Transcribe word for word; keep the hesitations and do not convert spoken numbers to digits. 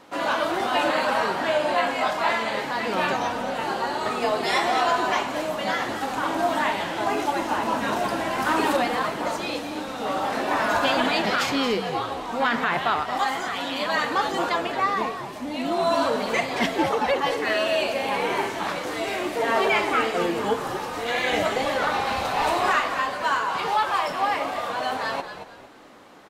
ชื่อเมื่อวานถ่ายเปล่าเมื่อคืนจำไม่ได้รูปอยู่ในนั้นที่แนนถ่ายเองปุ๊บถ่ายทันหรือเปล่า